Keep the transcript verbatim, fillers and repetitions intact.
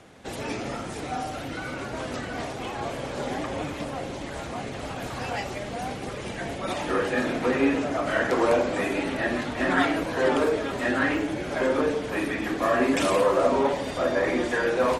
Your attention, please. America West, maybe Henry Privilege. Henry Privilege, please meet your party in the lower level by begging carousel.